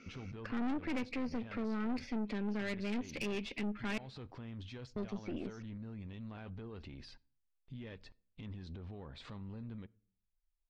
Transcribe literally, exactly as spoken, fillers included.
Common predictors of prolonged symptoms are advanced age and prior disease. Also claims just thirty million dollars in liabilities. Yet, in his divorce from Linda Mc